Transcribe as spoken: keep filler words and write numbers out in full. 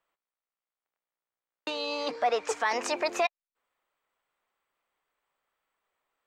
But it's fun to pretend.